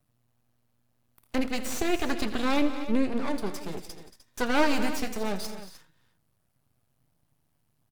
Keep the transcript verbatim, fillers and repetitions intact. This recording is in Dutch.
En ik weet zeker dat je brein nu een antwoord geeft, terwijl je dit zit te luisteren.